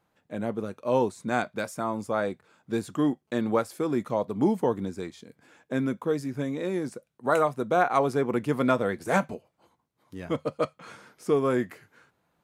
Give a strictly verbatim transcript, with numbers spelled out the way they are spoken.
And I'd be like, oh, snap, that sounds like this group in West Philly called the Move Organization. And the crazy thing is, right off the bat, I was able to give another example. Yeah. So, like,